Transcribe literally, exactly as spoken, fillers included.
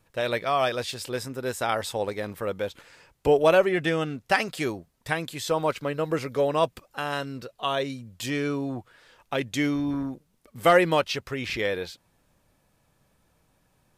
They're like, all right, let's just listen to this arsehole again for a bit. But whatever you're doing, thank you. Thank you so much. My numbers are going up, and I do, I do very much appreciate it.